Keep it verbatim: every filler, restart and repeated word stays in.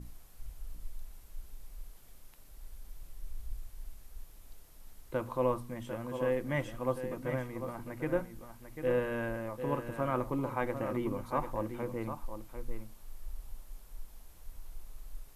طيب خلاص ماشي، انا شايف ماشي خلاص، يبقى تمام، يبقى احنا كده آه يعتبر اتفقنا على كل حاجة تقريبا، صح ولا في حاجة تاني؟